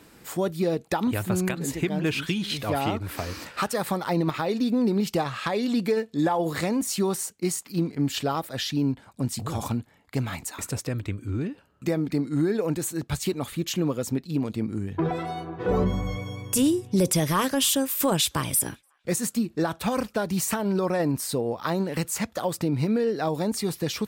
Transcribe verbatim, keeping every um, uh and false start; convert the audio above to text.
vor dir dampfen. Ja, was ganz himmlisch riecht ja, auf jeden Fall. Hat er von einem Heiligen, nämlich der heilige Laurentius ist ihm im Schlaf erschienen und sie oh. kochen gemeinsam. Ist das der mit dem Öl? Der mit dem Öl und es passiert noch viel Schlimmeres mit ihm und dem Öl. Die literarische Vorspeise. Es ist die La Torta di San Lorenzo, ein Rezept aus dem Himmel. Laurentius, der Schutz